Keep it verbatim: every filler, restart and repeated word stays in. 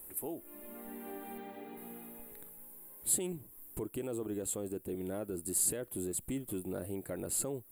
Vou? Sim, porque nas obrigações determinadas de certos espíritos na reencarnação